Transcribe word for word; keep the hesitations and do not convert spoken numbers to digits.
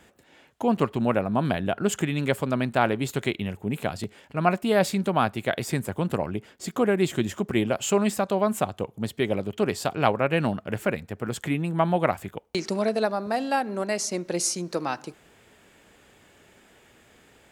Contro il tumore alla mammella, lo screening è fondamentale visto che, in alcuni casi, la malattia è asintomatica e senza controlli si corre il rischio di scoprirla solo in stato avanzato, come spiega la dottoressa Laura Renon, referente per lo screening mammografico. Il tumore della mammella non è sempre sintomatico.